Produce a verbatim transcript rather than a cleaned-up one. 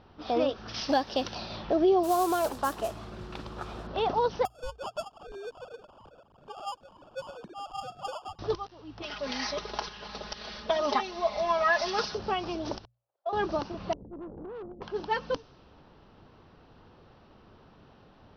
Snakes. Bucket. It'll be a Walmart bucket. It will say... the bucket we pay for music. I'll tell you what Walmart, unless we find any other buckets that... because that's the...